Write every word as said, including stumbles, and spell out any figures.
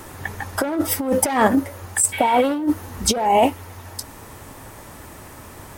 Kung Fu Tank, starring J.